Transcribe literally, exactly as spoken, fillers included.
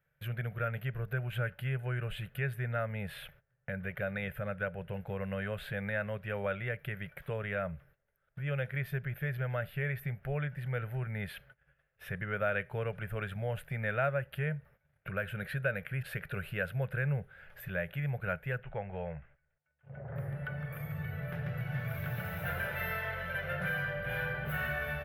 την Ουκρανική πρωτεύουσα Κίεβο οι ρωσικές δυνάμεις. έντεκα νέοι θάνατοι από τον κορονοϊό σε Νέα Νότια Ουαλία και Βικτόρια. Δύο νεκροί σε επιθέσεις με μαχαίρι στην πόλη της Μελβούρνης. Σε επίπεδα ρεκόρ ο πληθωρισμός στην Ελλάδα και τουλάχιστον εξήντα νεκροί σε εκτροχιασμό τρένου στη Λαϊκή Δημοκρατία του Κονγκό.